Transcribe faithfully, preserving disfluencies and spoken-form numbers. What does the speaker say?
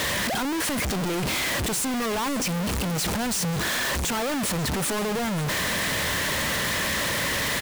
unaffectedly, to see morality in his person triumphant before the world.